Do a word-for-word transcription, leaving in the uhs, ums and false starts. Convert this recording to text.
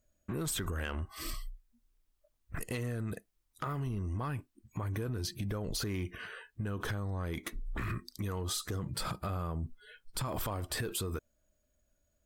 Instagram. And I mean, my my goodness, you don't see no kind of like, you know, scum t- um, top five tips of the